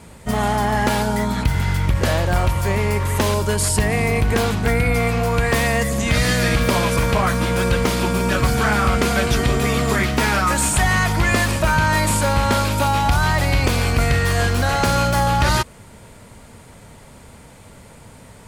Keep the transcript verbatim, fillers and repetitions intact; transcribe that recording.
That I'll fake for the sake of being with you. Everything falls apart, even the people who never frown eventually break down. The sacrifice of hiding in the light.